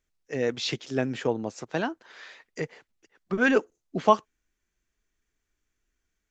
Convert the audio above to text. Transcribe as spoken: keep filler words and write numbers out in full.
e, bir şekillenmiş olması falan. E, Böyle ufak